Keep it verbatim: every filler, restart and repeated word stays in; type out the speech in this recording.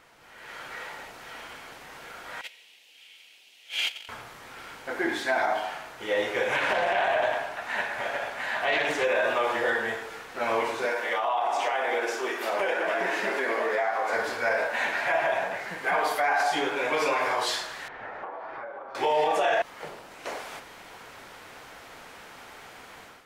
I could have snapped. Yeah, you could. I didn't say that. I don't know if you heard me. No, what was that? I go, oh, he's trying to go to sleep. No, I'm feeling over the apple types of that. That was fast too, and it wasn't like I was. Well, once I.